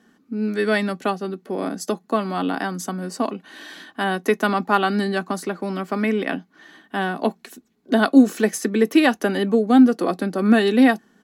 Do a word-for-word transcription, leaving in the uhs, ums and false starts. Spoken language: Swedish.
Vi var inne och pratade på Stockholm och alla ensamhushåll. Eh, tittar man på alla nya konstellationer och familjer. Eh, och den här oflexibiliteten i boendet då, att du inte har möjlighet